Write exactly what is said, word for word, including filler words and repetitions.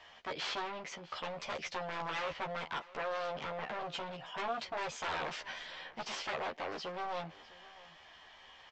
that sharing some context on my life and my upbringing and my own journey home to myself, I just felt like that was a really